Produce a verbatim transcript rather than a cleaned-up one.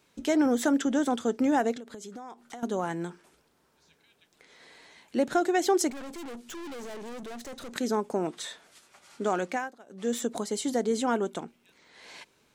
Nous nous sommes tous deux entretenus avec le président Erdogan. Les préoccupations de sécurité de tous les alliés doivent être prises en compte dans le cadre de ce processus d'adhésion à l'OTAN.